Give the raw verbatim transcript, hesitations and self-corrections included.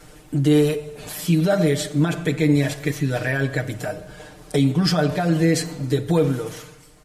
de ciudades más pequeñas que Ciudad Real capital, e incluso alcaldes de pueblos